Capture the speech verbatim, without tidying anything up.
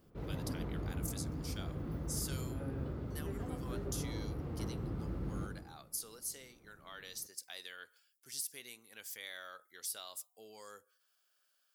by the time you're at a physical show. So now we're going to move on to getting the word out. So let's say you're an artist that's either participating in a fair yourself or